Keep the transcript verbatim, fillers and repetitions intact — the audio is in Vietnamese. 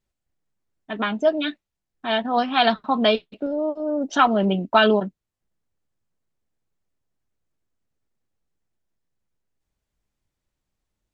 Đặt bàn trước nhá. Hay là thôi, hay là hôm đấy cứ xong rồi mình qua luôn.